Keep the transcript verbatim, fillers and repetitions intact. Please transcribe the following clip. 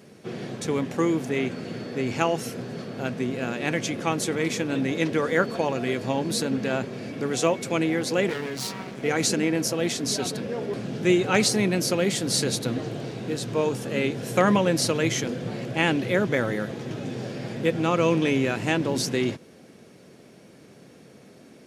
To improve the, the health, uh, the uh, energy conservation, and the indoor air quality of homes, and uh, the result twenty years later is the Icynene insulation system. The Icynene insulation system is both a thermal insulation and air barrier. It not only uh, handles the